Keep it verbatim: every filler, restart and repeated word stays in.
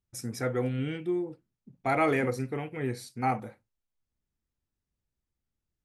Assim, sabe? É um mundo paralelo, assim, que eu não conheço. Nada.